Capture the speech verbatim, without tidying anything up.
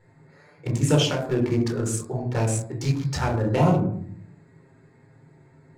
In dieser Staffel geht es um das digitale Lernen.